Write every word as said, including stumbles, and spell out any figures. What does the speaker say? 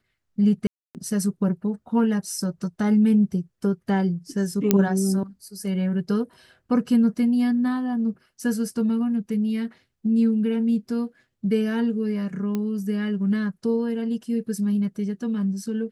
literal, o sea, su cuerpo colapsó totalmente, total, o sea, su Sí, corazón, su cerebro, todo, porque no tenía nada, no, o sea, su estómago no tenía ni un gramito de algo, de arroz, de algo, nada, todo era líquido y pues imagínate ella tomando solo